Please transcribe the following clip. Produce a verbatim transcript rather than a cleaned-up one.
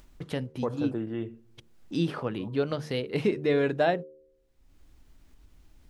Por por Chantilly. Chantilly. Híjole, yo no sé, de verdad,